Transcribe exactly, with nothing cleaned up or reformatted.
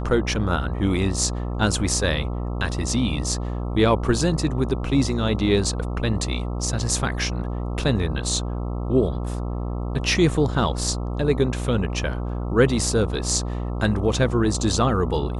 approach a man who is, as we say, at his ease, we are presented with the pleasing ideas of plenty, satisfaction, cleanliness, warmth, a cheerful house, elegant furniture, ready service, and whatever is desirable